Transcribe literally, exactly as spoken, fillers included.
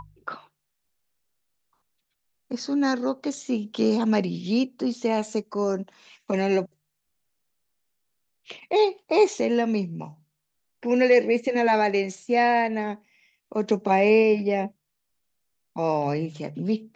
Es un arroz que sí, que es amarillito y se hace con, bueno, lo, eh, ese es lo mismo. Que uno le dicen a la valenciana, otro paella. Oh, y ya, ¿viste?